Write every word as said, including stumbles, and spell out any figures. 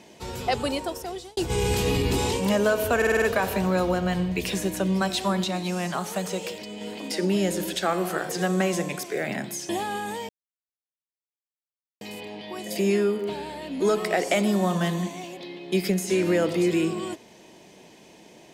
É bonita ao seu jeito. I love photographing real women because it's a much more genuine, authentic. To me as a photographer, it's an amazing experience. If you look at any woman, you can see real beauty.